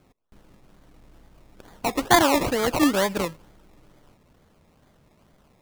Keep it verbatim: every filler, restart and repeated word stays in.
Это хороший, очень добрый.